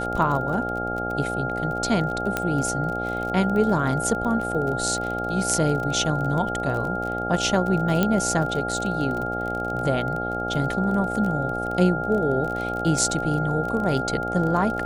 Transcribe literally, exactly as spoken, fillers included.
power, if in contempt of reason and reliance upon force you say we shall not go, but shall remain as subjects to you, then, gentlemen of the North, a war is to be inaugurated the like